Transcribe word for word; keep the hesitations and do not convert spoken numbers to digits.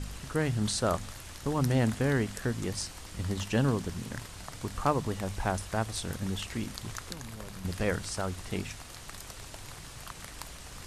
The Grey himself, though a man very courteous in his general demeanor, would probably have passed Vavasor in the street with still more than the barest salutation.